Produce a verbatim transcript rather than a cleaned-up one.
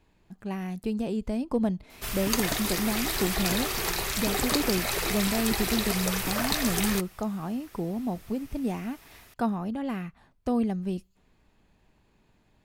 hoặc là chuyên gia y tế của mình để được chẩn đoán cụ thể. Và thưa quý vị, gần đây thì chương trình có nhận được câu hỏi của một quý thính giả. Câu hỏi đó là: tôi làm việc